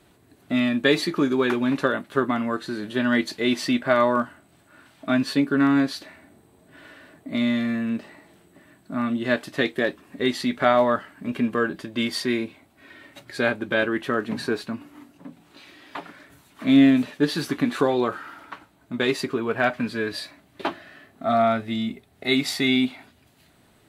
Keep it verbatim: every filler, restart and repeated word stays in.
And basically the way the wind tur turbine works is it generates A C power unsynchronized, and um, you have to take that A C power and convert it to D C, because I have the battery charging system. And this is the controller, and basically what happens is uh, the A C